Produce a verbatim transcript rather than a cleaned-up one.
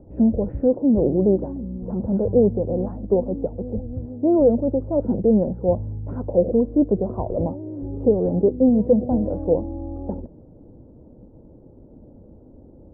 生活失控的无力感常常被误解为懒惰和矫情。也有人会对哮喘病人说大口呼吸不就好了吗？却有人对抑郁症患者说想